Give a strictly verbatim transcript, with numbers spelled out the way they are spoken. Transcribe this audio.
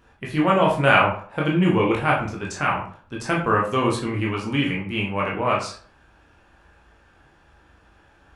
If he went off now, heaven knew what would happen to the town, the temper of those whom he was leaving being what it was.